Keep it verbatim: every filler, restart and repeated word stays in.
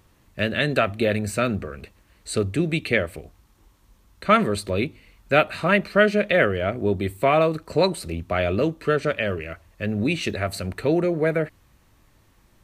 and end up getting sunburned, so do be careful. Conversely, that high-pressure area will be followed closely by a low-pressure area, and we should have some colder weather.